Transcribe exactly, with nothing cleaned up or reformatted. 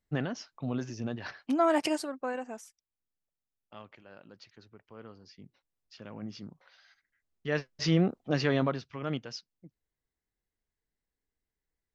¿Nenas? ¿Cómo les dicen allá? No, las chicas superpoderosas. Ah, ok, la, la chica súper poderosa, sí. Sí, era buenísimo. Y así, así habían varios programitas.